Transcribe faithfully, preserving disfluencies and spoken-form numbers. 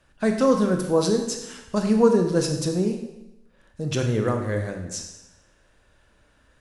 I told him it wasn't, but he wouldn't listen to me. Then Johnny wrung her hands.